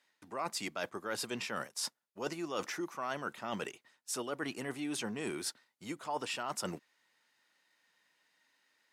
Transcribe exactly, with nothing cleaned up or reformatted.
Brought to you by Progressive Insurance. Whether you love true crime or comedy, celebrity interviews or news, you call the shots on